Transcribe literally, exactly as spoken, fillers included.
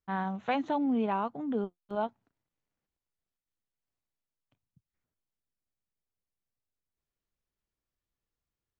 à, ven sông gì đó cũng được.